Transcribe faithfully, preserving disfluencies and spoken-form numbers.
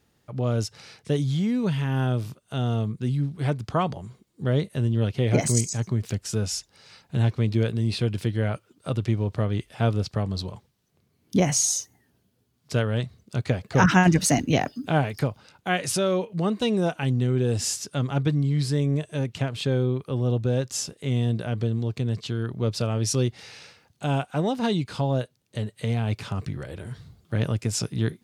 was that you have um, that you had the problem, right? And then you were like, hey, how yes. can we how can we fix this, and how can we do it? And then you started to figure out other people probably have this problem as well. Yes. Is that right? Okay, cool. A hundred percent. Yeah. All right, cool. All right. So one thing that I noticed, um, I've been using uh, Capsho a little bit, and I've been looking at your website, obviously. Uh, I love how you call it an A I copywriter, right? Like it's you're